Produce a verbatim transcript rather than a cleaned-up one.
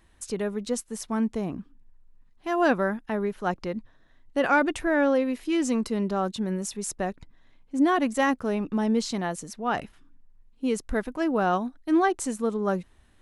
over just this one thing. However, I reflected, that arbitrarily refusing to indulge him in this respect is not exactly my mission as his wife. He is perfectly well and likes his little luxury.